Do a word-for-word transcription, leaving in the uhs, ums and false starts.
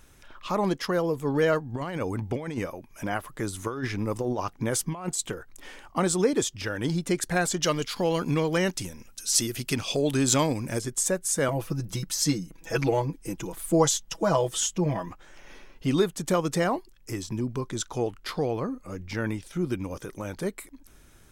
hot on the trail of a rare rhino in Borneo, and Africa's version of the Loch Ness Monster. On his latest journey, he takes passage on the trawler Norlantean to see if he can hold his own as it sets sail for the deep sea, headlong into a Force twelve storm. He lived to tell the tale. His new book is called Trawler, A Journey Through the North Atlantic.